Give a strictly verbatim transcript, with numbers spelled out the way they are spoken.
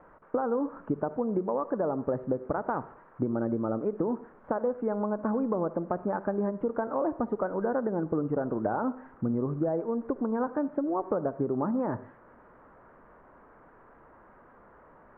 Lalu, kita pun dibawa ke dalam flashback Pratap, di mana di malam itu, Sadev yang mengetahui bahwa tempatnya akan dihancurkan oleh pasukan udara dengan peluncuran rudal, menyuruh Jai untuk menyalakan semua peledak di rumahnya.